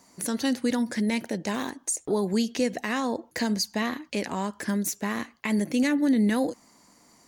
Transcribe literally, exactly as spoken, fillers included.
Sometimes we don't connect the dots. What we give out comes back. It all comes back. And the thing I want to know,